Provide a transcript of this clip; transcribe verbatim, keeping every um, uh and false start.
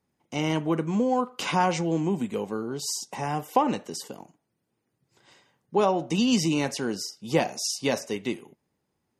And would more casual moviegoers have fun at this film? Well, the easy answer is yes, yes they do.